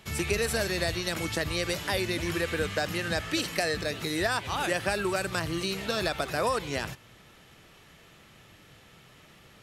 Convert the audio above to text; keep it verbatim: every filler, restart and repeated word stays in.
Si querés adrenalina, mucha nieve, aire libre, pero también una pizca de tranquilidad, viajá al lugar más lindo de la Patagonia.